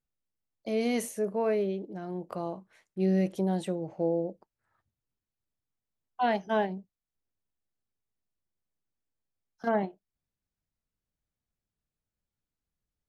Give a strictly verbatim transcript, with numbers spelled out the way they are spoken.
えー、すごい、なんか、有益な情報。はい、はい、はい。